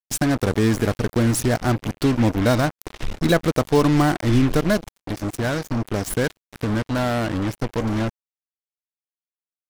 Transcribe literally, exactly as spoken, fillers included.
están a través de la frecuencia amplitud modulada y la plataforma en internet. Licenciada, es un placer tenerla en esta oportunidad